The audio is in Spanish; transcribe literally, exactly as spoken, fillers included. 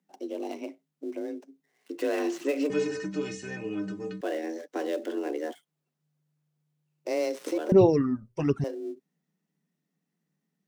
Y yo la dejé, simplemente. ¿Y qué impresiones que tuviste de un momento con tu pareja para yo personalizar? Eh, sí, pero por lo que...